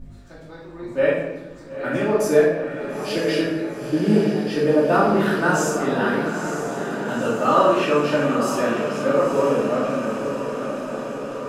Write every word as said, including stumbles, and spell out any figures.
ואני רוצה שבן אדם נכנס אליי, הדבר הראשון שאני עושה, אני עושה בכל דבר שאני עושה,